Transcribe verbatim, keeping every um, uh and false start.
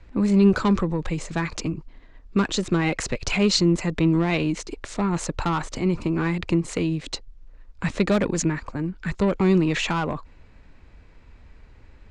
It was an incomparable piece of acting. Much as my expectations had been raised, it far surpassed anything I had conceived. I forgot it was Macklin. I thought only of Shylock.